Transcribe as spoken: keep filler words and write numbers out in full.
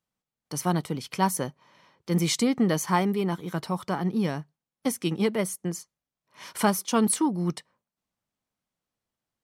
Das war natürlich klasse, denn sie stillten das Heimweh nach ihrer Tochter an ihr. Es ging ihr bestens. Fast schon zu gut.